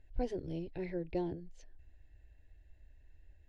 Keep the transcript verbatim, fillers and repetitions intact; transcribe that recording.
Presently I heard guns.